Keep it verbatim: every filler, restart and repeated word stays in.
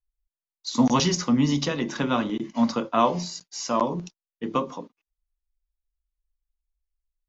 Son registre musical est très varié, entre house, soul et pop rock.